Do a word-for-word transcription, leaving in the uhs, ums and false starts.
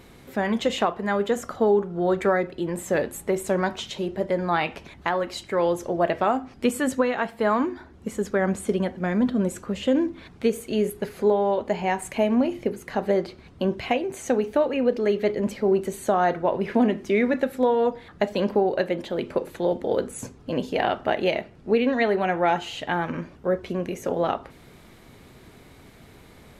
furniture shop, and they were just called wardrobe inserts. They're so much cheaper than like Alex drawers or whatever. This is where I film. This is where I'm sitting at the moment on this cushion. This is the floor the house came with. It was covered in paint, so we thought we would leave it until we decide what we want to do with the floor. I think we'll eventually put floorboards in here, but yeah, we didn't really want to rush um, ripping this all up.